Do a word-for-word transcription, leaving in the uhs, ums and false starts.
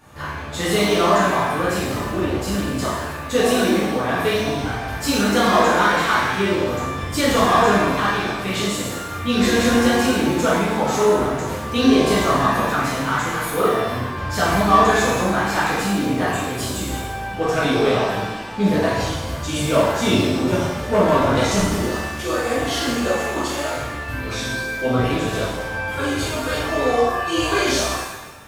只见一老者仿佛了镜头屋里的精灵叫他，这精灵果然非同一般，竟能将老者拉得差点跌入河中。见状，老者猛踏地板飞身旋转，硬生生将精灵转晕后收入囊中。丁典见状，忙走上前拿出他所有的兵力，想从老者手中买下这精灵，但却被其拒绝。我村里有位老人命在旦夕，急需要戒律毒药，万万难以相助啊！这人是你的父亲？不是，我们邻居家。非亲非故，你为什么？